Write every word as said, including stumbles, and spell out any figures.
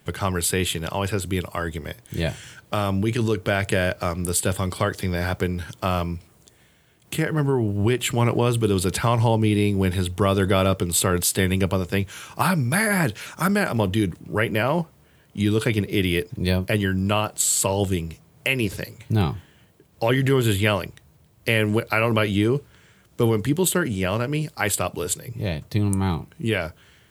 a conversation. It always has to be an argument. Yeah. Um, we could look back at um, the Stephon Clark thing that happened. Um, can't remember which one it was, but it was a town hall meeting when his brother got up and started standing up on the thing. I'm mad. I'm mad. I'm like, dude, right now, you look like an idiot. Yep. And you're not solving anything. No. All you're doing is just yelling. And wh- I don't know about you, but when people start yelling at me, I stop listening. Yeah, tune them out. Yeah.